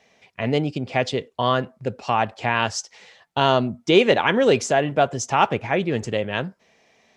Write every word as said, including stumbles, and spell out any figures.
and then you can catch it on the podcast. Um, David, I'm really excited about this topic. How are you doing today, man?